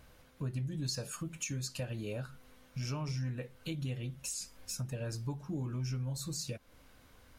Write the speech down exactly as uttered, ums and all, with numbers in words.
Au début de sa fructueuse carrière, Jean-Jules Eggericx s'intéresse beaucoup au logement social.